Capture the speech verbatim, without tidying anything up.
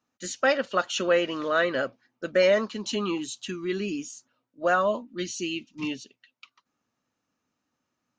Despite a fluctuating lineup, the band continues to release well-received music.